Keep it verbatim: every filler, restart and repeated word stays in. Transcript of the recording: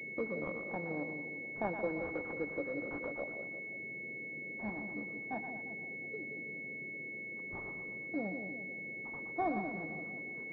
主婦のあの参考にして作ってるんですけど、はい、はい、うん、そうなんです。